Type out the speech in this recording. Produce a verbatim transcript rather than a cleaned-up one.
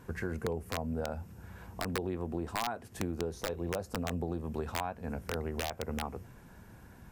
Temperatures go from the unbelievably hot to the slightly less than unbelievably hot in a fairly rapid amount of